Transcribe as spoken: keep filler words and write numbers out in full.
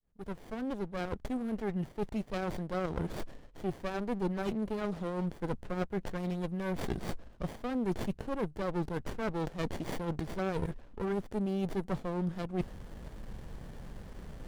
With a fund of about two hundred fifty thousand dollars, she founded the Nightingale Home for the Proper Training of Nurses, a fund that she could have doubled or trebled had she so desired, or if the needs of the home had re-